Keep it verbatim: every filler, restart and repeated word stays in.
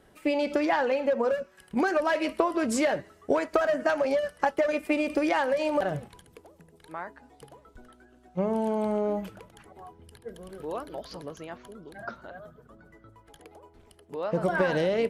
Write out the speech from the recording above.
infinito e além, demorou? Mano, live todo dia, oito horas da manhã até o infinito e além, mano. Marca. Hum... Boa, nossa, o Lazinha afundou, cara. Boa, recuperei.